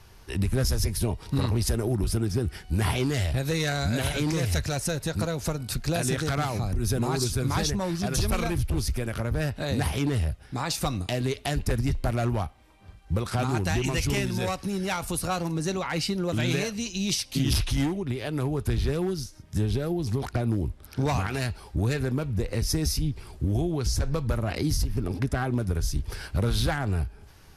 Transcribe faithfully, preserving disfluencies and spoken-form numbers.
دي كلاس سيكسيون تروح سنه اولى وسنه ثانيه نحيناها. هذايا ثلاثه كلاسات يقراو فرد في كلاس يقراو سنه اولى وسنه ما عادش موجود جمله في تونس كان يقرا فيها نحيناها ما عادش فما اللي انترديت بار لا لوا بالقانون. اذا كان المواطنين يعرفوا صغارهم مازالوا عايشين الوضعيه هذه يشكي يشكيوا لانه هو تجاوز تجاوز للقانون معناها، وهذا مبدا اساسي وهو السبب الرئيسي في الانقطاع المدرسي. رجعنا